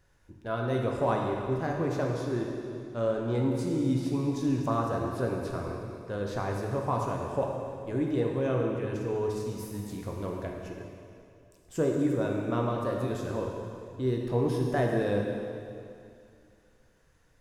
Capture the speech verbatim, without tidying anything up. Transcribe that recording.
那那个话也不太会像是呃年纪心智发展正常的小孩子会画出来的画，有一点会让人觉得说细思极恐那种感觉。所以伊凡妈妈在这个时候也同时带着